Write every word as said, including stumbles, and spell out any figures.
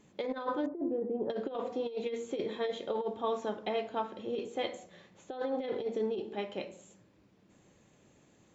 An opposite building, a group of teenagers sit hunched over piles of aircraft headsets, slotting them into neat packets.